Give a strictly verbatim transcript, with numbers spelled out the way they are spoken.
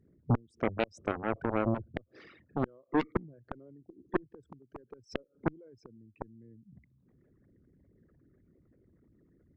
muista vastaavaa tilannetta. Ja ehkä noin niin kuin yhteiskuntatieteessä yleisemminkin, niin